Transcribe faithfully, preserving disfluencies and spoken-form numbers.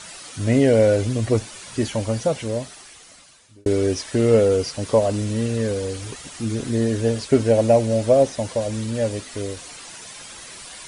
Mais euh, je me pose des questions comme ça, tu vois. Euh, est-ce que euh, c'est encore aligné euh, les, les- est-ce que vers là où on va, c'est encore aligné avec euh,